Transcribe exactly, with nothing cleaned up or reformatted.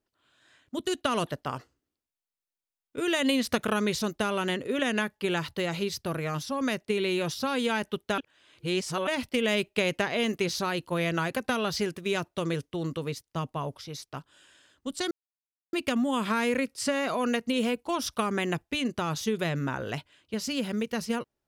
Mutta nyt aloitetaan. Ylen Instagramissa on tällainen Ylen äkkilähtö ja historian sometili, jossa on jaettu hissalehtileikkeitä entisaikojen aika tällaisilta viattomilta tuntuvista tapauksista. Mutta se, mikä mua häiritsee, on, että niihin ei koskaan mennä pintaa syvemmälle ja siihen, mitä siellä